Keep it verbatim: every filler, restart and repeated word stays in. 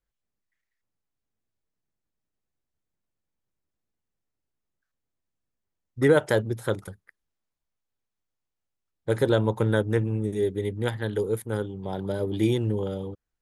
دي بقى بتاعت بيت خالتك. فاكر لما كنا بنبني بنبني احنا اللي وقفنا مع المقاولين